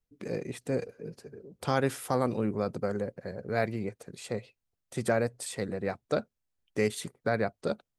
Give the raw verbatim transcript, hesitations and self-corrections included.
e, işte e, tarif falan uyguladı, böyle e, vergi getir şey ticaret şeyleri yaptı. Değişiklikler yaptı.